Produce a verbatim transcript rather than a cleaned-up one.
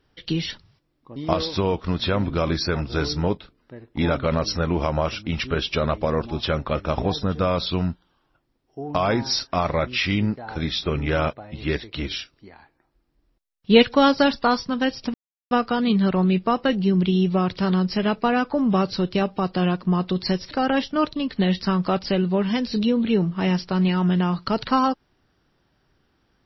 Աստծո օգնությամբ գալիս եմ ձեզ մոտ, իրականացնելու համար, ինչպես ճանապարհորդության կարգախոսն է դա ասում, այց առաջին քրիստոնյա երկիր։ երկու հազար տասնվեց թվականին Հռոմի Պապը Գյումրիի Վարդանանց հրապարակում բացօթյա պատարակ մատուցեց։ Առաջնորդն ինքն էր ցանկացել, որ հենց Գյումրիում Հայաստանի ամենաաղքատ քաղաքում